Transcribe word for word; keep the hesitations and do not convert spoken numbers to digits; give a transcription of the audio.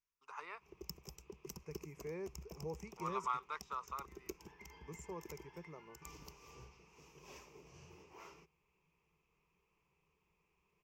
دي حقيقة؟ التكييفات هو في جهاز ولا ما عندكش اسعار جديدة؟ بص هو التكييفات لا ما فيش.